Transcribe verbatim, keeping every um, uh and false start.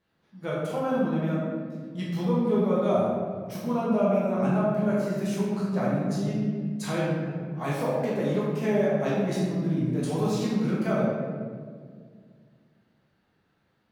그러니까 처음에는 뭐냐면 이 부검 결과가 죽고 난 다음에는 아나필락시스 쇼크인지 아닌지 잘 알 수 없겠다 이렇게 알고 계신 분들이 있는데 저도 실은 그렇게 알아요.